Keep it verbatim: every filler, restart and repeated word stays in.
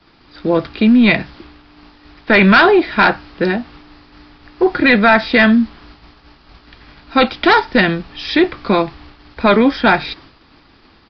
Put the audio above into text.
słodkim jest. W tej małej chatce ukrywa się, choć czasem szybko porusza się.